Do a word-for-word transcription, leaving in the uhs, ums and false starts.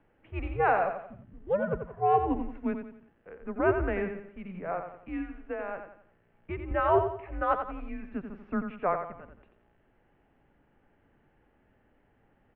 P D F, one of the problems with the resume as a P D F is that it now cannot be used as a search document.